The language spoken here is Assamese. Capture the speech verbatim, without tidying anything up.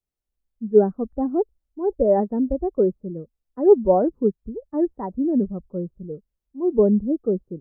যোৱা সপ্তাহত মই পেৰাজাম্প এটা কৰিছিলোঁ আৰু বৰ ফূৰ্তি আৰু স্বাধীন অনুভৱ কৰিছিলোঁ। মোৰ বন্ধুৱে কৈছিল